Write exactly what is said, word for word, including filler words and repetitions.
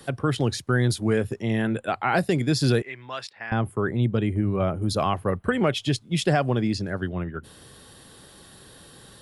had personal experience with, and I think this is a, a must-have for anybody who uh, who's off-road. Pretty much just you should have one of these in every one of your